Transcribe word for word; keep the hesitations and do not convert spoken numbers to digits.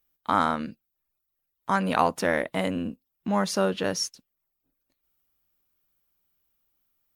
um, on the altar, and more so just